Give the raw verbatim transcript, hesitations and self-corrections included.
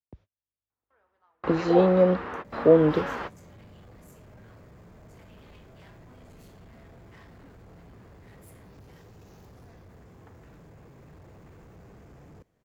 Зинин Хунд.